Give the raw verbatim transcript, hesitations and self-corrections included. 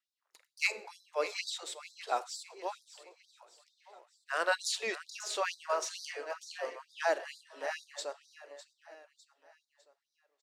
En gång var Jesus på en plats som var när han hade slutat så en av hans lärjungar, Herre, lär oss att